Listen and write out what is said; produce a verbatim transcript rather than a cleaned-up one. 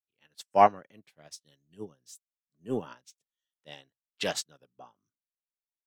and it's far more interesting and nuanced, nuanced than just another bum.